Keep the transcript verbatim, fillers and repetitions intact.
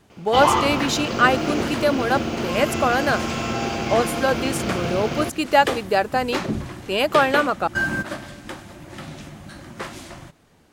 बस day विशीं आयकून कितें म्हणप तेंच कळना. असलो दीस मनोवपूच कित्याक विद्यार्थ्यांनी तें कळना म्हाका.